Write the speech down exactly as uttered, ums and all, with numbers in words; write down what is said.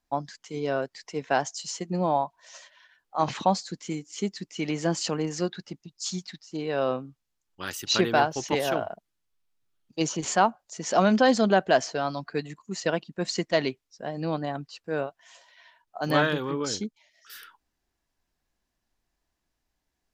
En tout est, heu, tout est vaste. Tu sais, nous, en en France, tout est tu sais, tout est les uns sur les autres, tout est petit, tout est, hem, Ouais, c'est je pas sais les mêmes pas, c'est, heu proportions. mais c'est ça, c'est ça. En même temps, ils ont de la place, eux, hein, donc heu, du coup, c'est vrai qu'ils peuvent s'étaler. C'est vrai, nous, on est un petit peu, heu, on est un peu Ouais, ouais, plus ouais. petits.